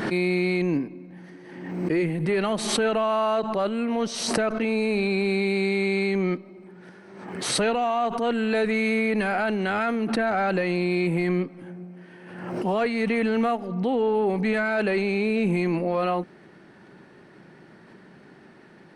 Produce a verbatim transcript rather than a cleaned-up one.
اهدنا الصراط المستقيم صراط الذين أنعمت عليهم غير المغضوب عليهم ولا